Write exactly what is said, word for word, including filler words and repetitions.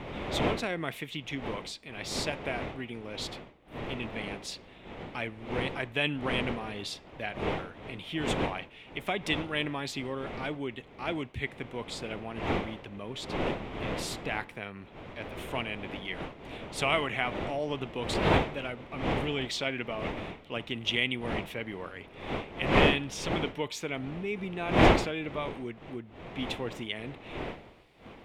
So once I had my fifty-two books and I set that reading list in advance, I, ra- I then randomize that order. And here's why. If I didn't randomize the order, I would I would pick the books that I wanted to read the most and, and stack them at the front end of the year. So I would have all of the books that, that I, I'm really excited about, like in January and February. And then some of the books that I'm maybe not as excited about would, would be towards the end.